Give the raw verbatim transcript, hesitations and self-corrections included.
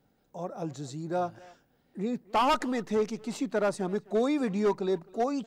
और अल जजीरा ताक में थे कि किसी तरह से हमें कोई वीडियो क्लिप, कोई